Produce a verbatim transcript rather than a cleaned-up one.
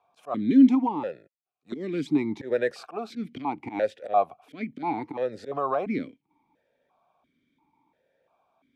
from noon to one. You're listening to an exclusive podcast of Fight Back on Zoomer Radio.